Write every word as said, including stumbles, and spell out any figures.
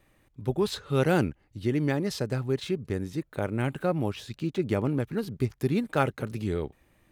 بہٕ گوس حٲران ییٚلہ میانہِ سدہَ ؤرشہِ بیٚنٛزِ کرناٹک موسیقی چہِ گیون محفلہِ منٛز بہترین کارکردگی ہٲو۔